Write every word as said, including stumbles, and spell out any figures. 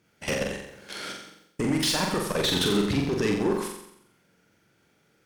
head. They make sacrifices of the people they work for.